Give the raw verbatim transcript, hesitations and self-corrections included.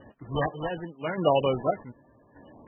He hasn't learned all those lessons.